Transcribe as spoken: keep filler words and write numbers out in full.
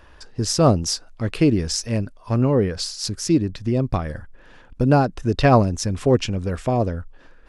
His sons, Arcadius and Honorius, succeeded to the empire, but not to the talents and fortune of their father.